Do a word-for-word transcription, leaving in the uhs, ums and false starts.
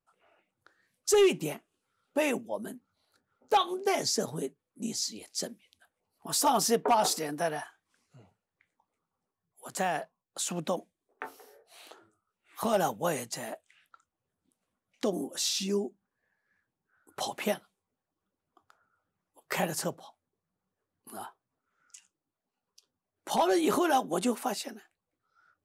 这一点被我们当代社会历史也证明了。我上世纪八十年代呢，我在苏东，后来我也在东西欧跑遍了，我开着车跑啊，跑了以后呢，我就发现呢，